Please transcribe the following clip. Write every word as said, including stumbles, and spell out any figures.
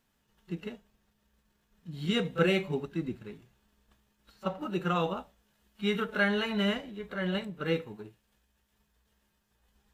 ठीक है, ये ब्रेक होती दिख रही है, सबको दिख रहा होगा कि ये जो ट्रेंड लाइन है ये ट्रेंड लाइन ब्रेक हो गई।